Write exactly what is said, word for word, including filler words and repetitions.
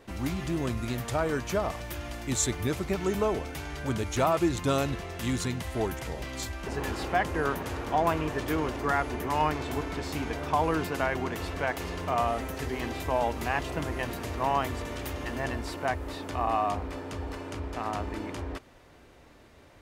Redoing the entire job is significantly lower when the job is done using forge bolts. As an inspector, all I need to do is grab the drawings, look to see the colors that I would expect uh, to be installed, match them against the drawings, and then inspect uh, uh, the